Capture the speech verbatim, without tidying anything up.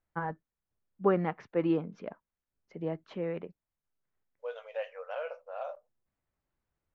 una buena experiencia. Sería chévere. Bueno, mira, yo la verdad.